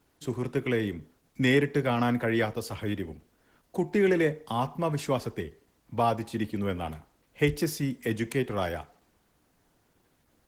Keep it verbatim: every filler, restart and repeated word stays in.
സുഹൃത്തുക്കളെയും നേരിട്ട് കാണാൻ കഴിയാത്ത സാഹചര്യവും കുട്ടികളിലെ ആത്മവിശ്വാസത്തെ ബാധിച്ചിരിക്കുന്നുവെന്നാണ് എച്ച് എസ് സി എഡ്യൂക്കേറ്ററായ